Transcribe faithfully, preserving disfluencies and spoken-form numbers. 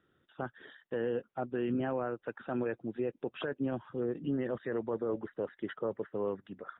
aby miała tak samo, jak mówię, jak poprzednio, imię ofiarobowe Augustowskiej, Szkoła Podstawowa w Gibach.